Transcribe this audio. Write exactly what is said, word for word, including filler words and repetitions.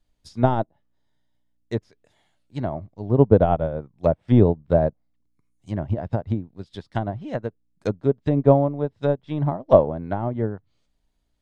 it's not, it's, you know, a little bit out of left field that, you know, he, I thought he was just kind of, he had a, a good thing going with uh, Jean Harlow, and now you're,